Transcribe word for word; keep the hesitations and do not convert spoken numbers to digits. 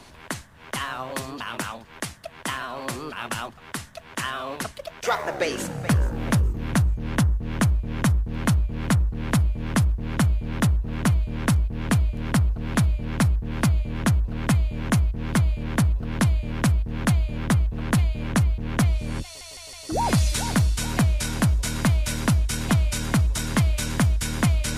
Down, down, down, down, down, down, down. Drop the bass.